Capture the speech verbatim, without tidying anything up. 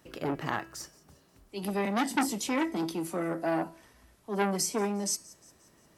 impacts. Thank you very much, Mister Chair. Thank you for uh, holding this hearing this